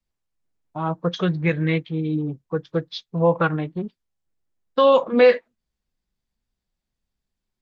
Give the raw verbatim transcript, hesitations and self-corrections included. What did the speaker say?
आ, कुछ कुछ गिरने की, कुछ कुछ वो करने की। तो मैं